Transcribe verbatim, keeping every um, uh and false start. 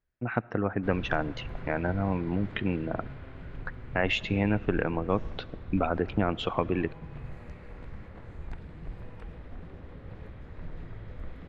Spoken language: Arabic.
أنا حتى الواحد ده مش عندي، يعني أنا ممكن عشت هنا في الإمارات بعدتني عن صحابي اللي